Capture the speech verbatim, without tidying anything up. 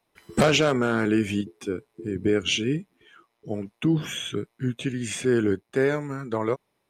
Benjamin Lévite et Berger ont tous utilisé le terme dans leurs